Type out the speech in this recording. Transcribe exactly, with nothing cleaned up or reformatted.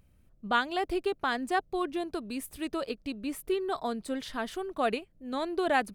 বাংলা থেকে পঞ্জাব পর্যন্ত বিস্তৃত একটি বিস্তীর্ণ অঞ্চল শাসন করে নন্দ রাজ